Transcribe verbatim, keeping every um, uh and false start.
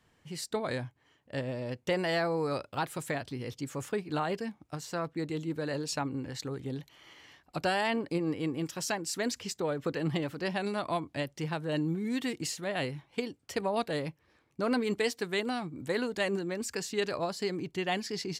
historier, øh, den er jo ret forfærdelig. Altså, de får fri lejde, og så bliver de alligevel alle sammen slået ihjel. Og der er en, en, en interessant svensk historie på den her, for det handler om, at det har været en myte i Sverige helt til vore dage. Nogle af mine bedste venner, veluddannede mennesker, siger det også, at i det danske